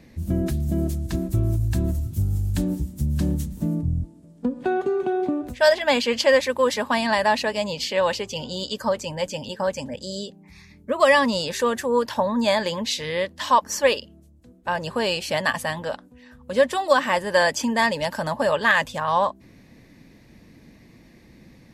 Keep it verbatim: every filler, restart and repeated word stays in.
说的是美食，吃的是故事，欢迎来到说给你吃，我是景一，一口井的井，一口井的一。如果让你说出童年零食 top 三、呃、你会选哪三个？我觉得中国孩子的清单里面可能会有辣条，